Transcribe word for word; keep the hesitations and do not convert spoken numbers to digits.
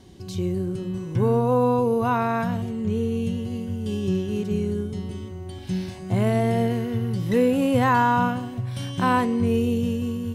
You, oh, I need you every hour. I need